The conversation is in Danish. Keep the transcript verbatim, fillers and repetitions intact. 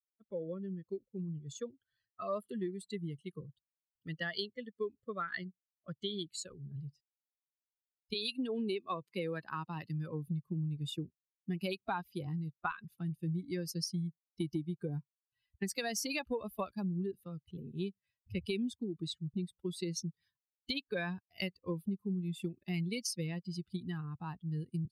af borgerne med god kommunikation, og ofte lykkes det virkelig godt. Men der er enkelte bump på vejen, og det er ikke så underligt. Det er ikke nogen nem opgave at arbejde med offentlig kommunikation. Man kan ikke bare fjerne et barn fra en familie og så sige, det er det, vi gør. Man skal være sikker på, at folk har mulighed for at klage, kan gennemskue beslutningsprocessen. Det gør, at offentlig kommunikation er en lidt sværere disciplin at arbejde med end